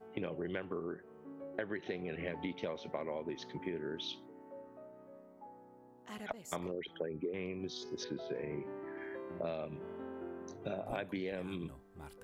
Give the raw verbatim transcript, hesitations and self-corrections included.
you know, remember everything and have details about all these computers. Arabesque. I'm always playing games. This is a um, uh, I B M